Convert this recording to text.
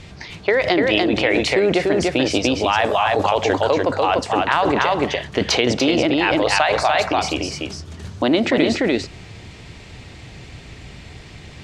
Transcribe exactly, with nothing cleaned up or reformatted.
Here at M D, we carry two different species of live aquaculture copepods from Algagen, the Tisbe and Aplocyclops species. When introduced